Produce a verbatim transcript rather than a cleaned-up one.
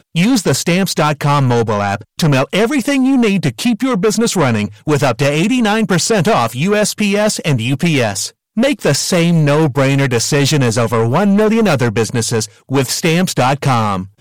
Use the Stamps dot com mobile app to mail everything you need to keep your business running with up to eighty-nine percent off U S P S and U P S. Make the same no-brainer decision as over one million other businesses with Stamps dot com.